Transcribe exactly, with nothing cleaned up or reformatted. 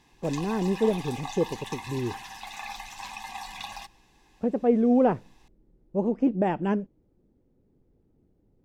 ก่อนหน้านี้ก็ยังเห็นเท็กเจอร์ปกติดีใครจะไปรู้ล่ะว่าเขาคิดแบบนั้น